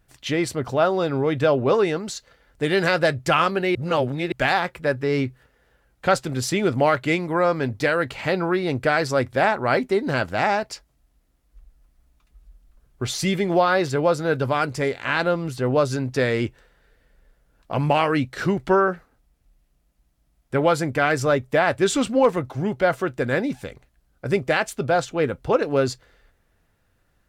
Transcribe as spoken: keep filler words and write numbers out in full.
Jace McClellan, Roydell Williams. They didn't have that dominating no, back that they accustomed to seeing with Mark Ingram and Derrick Henry and guys like that, right? They didn't have that. Receiving-wise, there wasn't a Devontae Adams. There wasn't a Amari Cooper. There wasn't guys like that. This was more of a group effort than anything. I think that's the best way to put it was